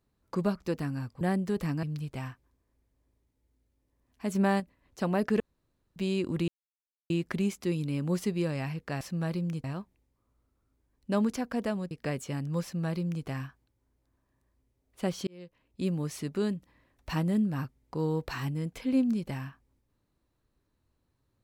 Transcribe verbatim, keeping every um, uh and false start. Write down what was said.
구박도 당하고 난도 당합니다. 하지만 정말 그런 모습이 우리 그리스도인의 모습이어야 할까 무슨 말입니다요? 너무 착하다 못까지 한 모습 말입니다. 사실 이 모습은 반은 맞고 반은 틀립니다.